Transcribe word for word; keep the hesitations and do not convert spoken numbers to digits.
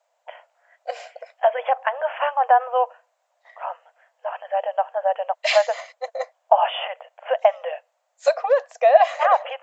Also ich habe angefangen und dann so, komm, noch eine Seite, noch eine Seite, noch eine Seite. Oh shit, zu Ende. So kurz, gell? Ja, viel